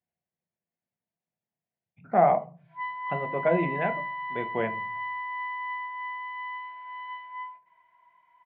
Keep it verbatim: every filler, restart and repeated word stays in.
Ah, cuando toca adivinar, le cuento.